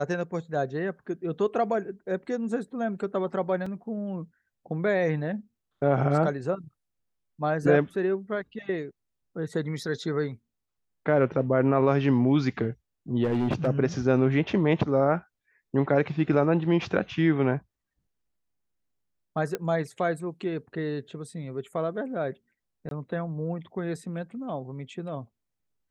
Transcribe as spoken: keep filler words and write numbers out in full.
Tá tendo oportunidade aí? É porque eu tô trabalhando. É porque não sei se tu lembra que eu tava trabalhando com, com B R, né? Aham. Fiscalizando. Mas é, Lembro. seria pra quê? Esse administrativo aí. Cara, eu trabalho na loja de música e a gente tá Uhum. precisando urgentemente lá de um cara que fique lá no administrativo, né? Mas, mas faz o quê? Porque, tipo assim, eu vou te falar a verdade. Eu não tenho muito conhecimento, não. Vou mentir, não.